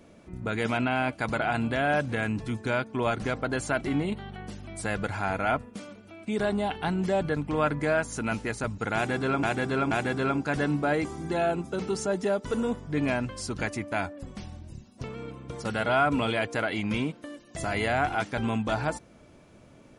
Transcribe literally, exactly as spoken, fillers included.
Bagaimana kabar Anda dan juga keluarga pada saat ini? Saya berharap kiranya Anda dan keluarga senantiasa berada dalam ada dalam ada dalam keadaan baik dan tentu saja penuh dengan sukacita. Saudara, melalui acara ini saya akan membahas